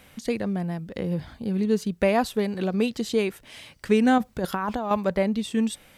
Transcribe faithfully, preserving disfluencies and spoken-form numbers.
set om man er, øh, jeg vil lige vil sige, bæresvend eller mediechef. Kvinder beretter om, hvordan de synes,